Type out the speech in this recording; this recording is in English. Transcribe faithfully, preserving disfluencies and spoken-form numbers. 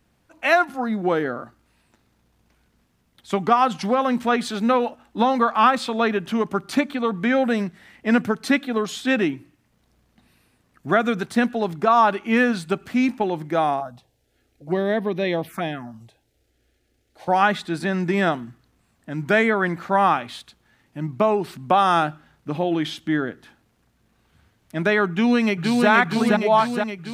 everywhere. So God's dwelling place is no longer isolated to a particular building in a particular city. Rather, the temple of God is the people of God, wherever they are found. Christ is in them, and they are in Christ, and both by the Holy Spirit. And they are doing exactly what